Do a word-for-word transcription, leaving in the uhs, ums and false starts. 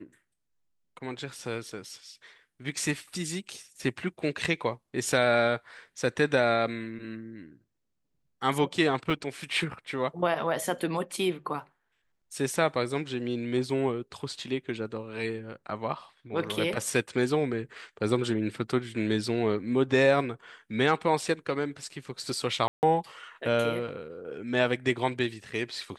comment dire, ça, ça- ça- vu que c'est physique, c'est plus concret, quoi. Et ça, ça t'aide à hum, invoquer un peu ton futur, tu vois. Ouais, ouais, ça te motive, quoi. C'est ça, par exemple, j'ai mis une maison euh, trop stylée que j'adorerais euh, avoir. Bon, j'aurais pas Ok. cette maison, mais par exemple, j'ai mis une photo d'une maison euh, moderne, mais un peu ancienne quand même, parce qu'il faut que ce soit charmant, Ok. euh, mais avec des grandes baies vitrées, parce qu'il faut